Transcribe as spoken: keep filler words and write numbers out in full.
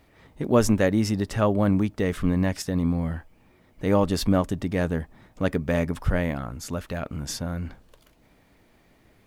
It wasn't that easy to tell one weekday from the next anymore. They all just melted together like a bag of crayons left out in the sun.